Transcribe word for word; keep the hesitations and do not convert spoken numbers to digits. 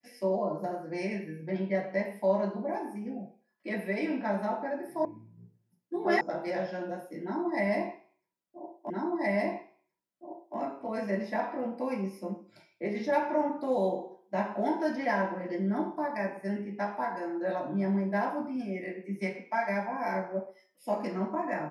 Pessoas, às vezes, vêm de até fora do Brasil, porque veio um casal que era de fora. Não é tá viajando assim, não é. Não é. Pois ele já aprontou isso. Ele já aprontou da conta de água, ele não pagar, dizendo que está pagando. Ela, minha mãe dava o dinheiro, ele dizia que pagava a água, só que não pagava.